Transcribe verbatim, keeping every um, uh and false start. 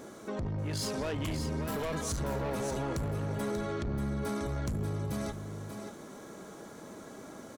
и своим Творцом.